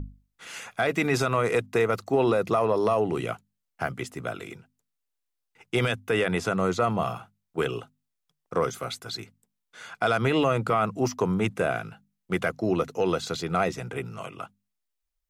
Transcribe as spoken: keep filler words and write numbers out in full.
Äitini sanoi, etteivät kuolleet laula lauluja, hän pisti väliin. Imettäjäni sanoi samaa, Will, Royce vastasi. Älä milloinkaan usko mitään, mitä kuulet ollessasi naisen rinnoilla.